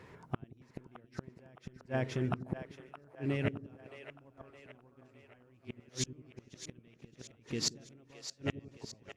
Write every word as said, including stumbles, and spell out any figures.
Uh, and he's going to be our transaction transaction transaction coordinator. We're going to be hiring him soon. We're just going to make it seven of us.